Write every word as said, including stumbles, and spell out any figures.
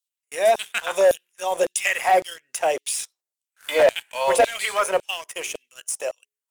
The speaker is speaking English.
Yeah, all the all the Ted Haggard types. Yeah. Oh, Which I know he wasn't a politician, but still.